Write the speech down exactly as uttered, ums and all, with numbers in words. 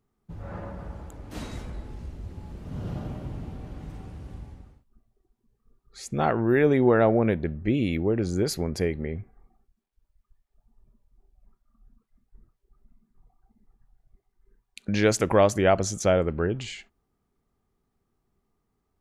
It's not really where I wanted to be. Where does this one take me? Just across the opposite side of the bridge?